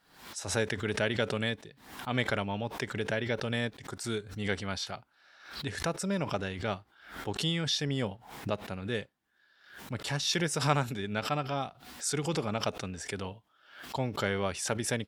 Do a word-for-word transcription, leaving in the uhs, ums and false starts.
支えてくれてありがとねって、雨から守ってくれてありがとねって靴磨きました。で、二つ目の課題が募金をしてみようだったので、まあ、キャッシュレス派なんでなかなかすることがなかったんですけど、今回は久々に